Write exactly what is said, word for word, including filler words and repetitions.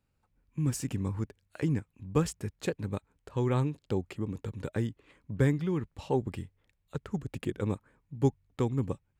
ꯃꯁꯤꯒꯤ ꯃꯍꯨꯠ ꯑꯩꯅ ꯕꯁꯇ ꯆꯠꯅꯕ ꯊꯧꯔꯥꯡ ꯇꯧꯈꯤꯕ ꯃꯇꯝꯗ ꯑꯩ ꯕꯦꯡꯒꯂꯣꯔ ꯐꯥꯎꯕꯒꯤ ꯑꯊꯨꯕ ꯇꯤꯀꯦꯠ ꯑꯃ ꯕꯨꯛ ꯇꯧꯅꯕ